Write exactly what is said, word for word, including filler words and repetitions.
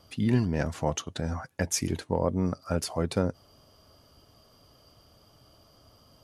viel mehr Fortschritte erzielt worden als heute.